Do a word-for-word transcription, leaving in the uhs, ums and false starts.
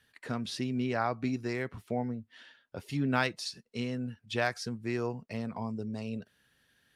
come see me. I'll be there performing a few nights in Jacksonville and on the main